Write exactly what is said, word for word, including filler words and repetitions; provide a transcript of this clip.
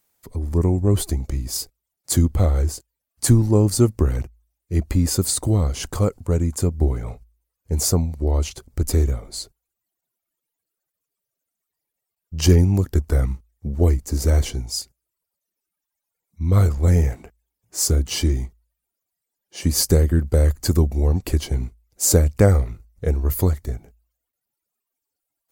a little roasting piece, two pies, two loaves of bread, a piece of squash cut ready to boil, and some washed potatoes. Jane looked at them, white as ashes. "My land," said she. She staggered back to the warm kitchen, sat down, and reflected.